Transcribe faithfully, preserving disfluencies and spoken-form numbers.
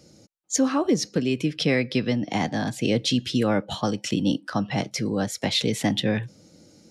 So, how is palliative care given at, uh, say, a G P or a polyclinic compared to a specialist center?